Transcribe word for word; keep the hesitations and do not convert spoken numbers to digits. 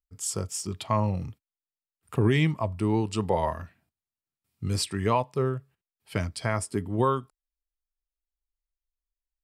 It sets the tone. Kareem Abdul-Jabbar, mystery author, fantastic work.